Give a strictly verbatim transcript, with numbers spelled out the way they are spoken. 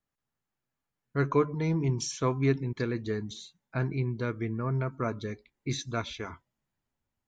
Her codename in Soviet intelligence and in the Venona project is Dasha.